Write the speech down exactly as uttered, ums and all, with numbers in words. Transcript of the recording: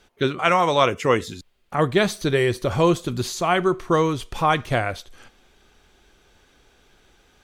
because I don't have a lot of choices. Our guest today is the host of the Cyber Pros podcast.